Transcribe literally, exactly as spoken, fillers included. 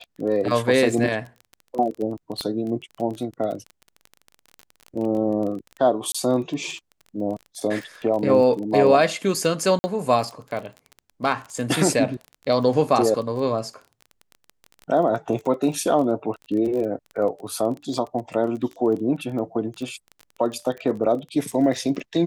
É, Talvez, né? Consegue, consegue muitos pontos em casa. Hum, cara, o Santos, né? O Santos realmente. Eu, eu acho que o Santos é o novo Vasco, cara. Bah, sendo sincero. É o novo Vasco, é, é o novo Vasco. É, mas tem potencial, né? Porque é, o Santos, ao contrário do Corinthians, né? O Corinthians pode estar quebrado que for, mas sempre tem